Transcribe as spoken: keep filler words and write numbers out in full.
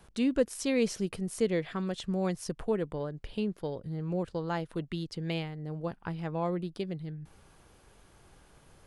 Do but seriously consider how much more insupportable and painful an immortal life would be to man than what I have already given him.